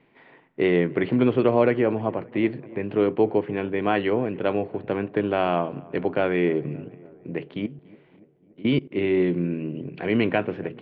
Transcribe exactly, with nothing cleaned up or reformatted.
Eh, por ejemplo, nosotros ahora que vamos a partir dentro de poco, final de mayo, entramos justamente en la época de, de esquí y eh, a mí me encanta hacer esquí.